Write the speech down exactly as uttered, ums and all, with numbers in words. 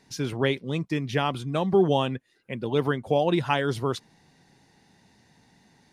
rate LinkedIn Jobs number one and delivering quality hires versus